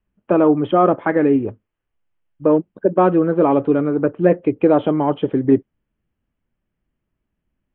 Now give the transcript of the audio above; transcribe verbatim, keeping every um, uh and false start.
حتى لو مش اقرب حاجه ليا، بقوم واخد بعضي ونازل على طول. انا بتلكك كده عشان ما اقعدش في البيت.